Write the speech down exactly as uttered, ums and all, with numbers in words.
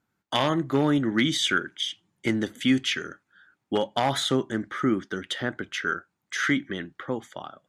Ongoing research in the future will also improve their temperature treatment profile.